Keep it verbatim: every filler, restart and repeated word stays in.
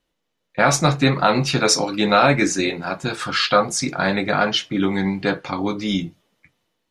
Erst nachdem Antje das Original gesehen hatte, verstand sie einige Anspielungen der Parodie.